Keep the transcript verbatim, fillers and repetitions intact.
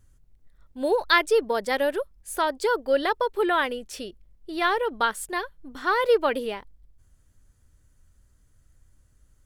ମୁଁ ଆଜି ବଜାରରୁ ସଜ ଗୋଲାପ ଫୁଲ ଆଣିଛି । ୟା'ର ବାସ୍ନା ଭାରି ବଢ଼ିଆ ।